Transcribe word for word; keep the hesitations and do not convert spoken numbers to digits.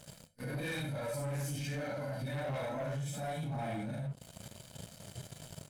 Só vai assistir, né, agora a gente está em maio, né?